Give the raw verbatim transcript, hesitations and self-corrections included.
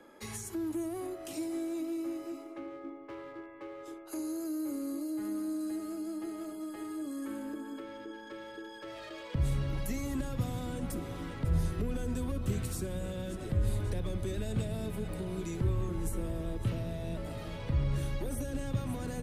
'Cause I'm broken. Dina bantu mulande wa picture tabampela love kuri wonsa pa.